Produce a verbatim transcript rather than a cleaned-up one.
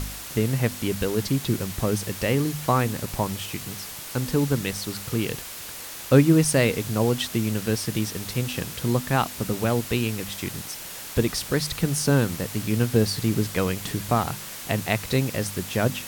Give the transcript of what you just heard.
then have the ability to impose a daily fine upon students until the mess was cleared. O U S A acknowledged the university's intention to look out for the well-being of students, but expressed concern that the university was going too far and acting as the judge